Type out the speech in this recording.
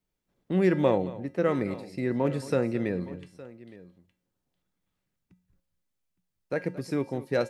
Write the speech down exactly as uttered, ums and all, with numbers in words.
Um irmão, literalmente, assim, irmão de sangue mesmo. Será que é possível confiar